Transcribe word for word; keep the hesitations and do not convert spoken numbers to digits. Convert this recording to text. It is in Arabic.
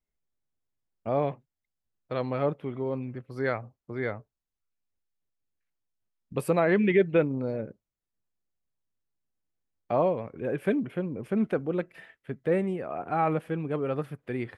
اه، لما هارت والجون دي فظيعه فظيعه. بس انا عاجبني جدا. اه، الفيلم الفيلم الفيلم انت بقول لك في التاني اعلى فيلم جاب ايرادات في التاريخ.